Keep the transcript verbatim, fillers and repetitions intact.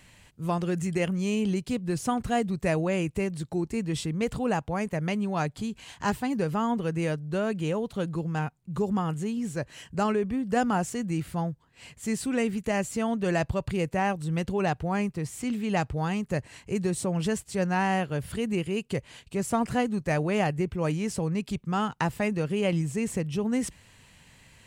Vendredi dernier, l'équipe de Centraide Outaouais était du côté de chez Métro Lapointe à Maniwaki afin de vendre des hot dogs et autres gourma- gourmandises dans le but d'amasser des fonds. C'est sous l'invitation de la propriétaire du Métro Lapointe, Sylvie Lapointe, et de son gestionnaire Frédéric que Centraide Outaouais a déployé son équipement afin de réaliser cette journée.